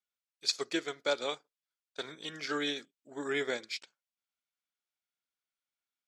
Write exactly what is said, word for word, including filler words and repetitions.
is forgiven better than an injury revenged.